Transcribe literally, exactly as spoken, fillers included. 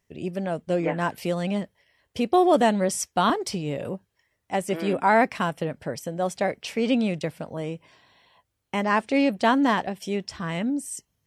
even though, though you're yeah. not feeling it, people will then respond to you as if mm. you are a confident person. They'll start treating you differently. And after you've done that a few times,